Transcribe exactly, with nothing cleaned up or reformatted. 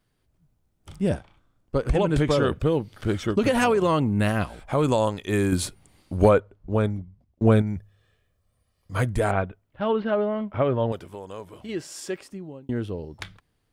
Yeah. But pull him and his picture, pull picture. Look at Howie Long now. Howie Long is what when when my dad. How old is Howie Long? Howie Long went to Villanova. He is sixty-one years old.